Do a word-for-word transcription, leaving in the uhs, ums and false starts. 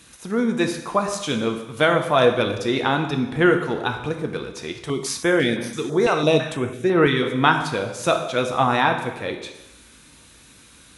Through this question of verifiability and empirical applicability to experience, that we are led to a theory of matter such as I advocate.